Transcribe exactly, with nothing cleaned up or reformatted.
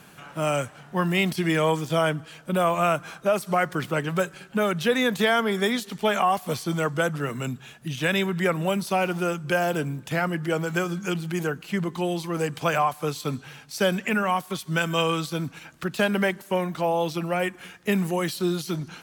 Uh, we're mean to me all the time. No, uh, that's my perspective. But no, Jenny and Tammy, they used to play office in their bedroom, and Jenny would be on one side of the bed and Tammy would be on the, those would be their cubicles where they'd play office and send inter-office memos and pretend to make phone calls and write invoices and